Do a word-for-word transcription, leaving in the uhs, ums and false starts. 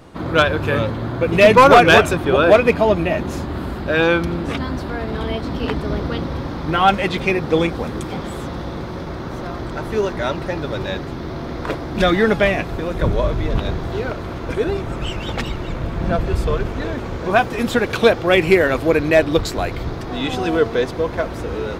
Right, okay. Right. But Neds, what, what, if you like. what do they call them Neds? Um, it stands for non-educated delinquent. Non-educated delinquent. Yes. So. I feel like I'm kind of a Ned. No, you're in a band. I feel like I want to be a Ned. Yeah. Really? I feel sorry for you. We'll have to insert a clip right here of what a Ned looks like. They usually wear baseball caps that are